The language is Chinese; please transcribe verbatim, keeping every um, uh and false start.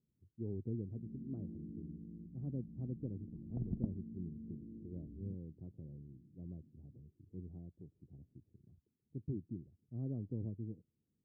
有的人他就是卖很多，那他在他在赚的是什么？他可能赚的是知名度，对不对？因为他可能要卖其他东西，或者他要做其他的事情嘛，这不一定的。那他这样做的话，就是